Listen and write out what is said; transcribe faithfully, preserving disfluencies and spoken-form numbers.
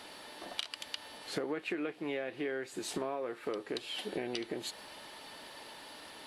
So what you're looking at here is the smaller focus, and you can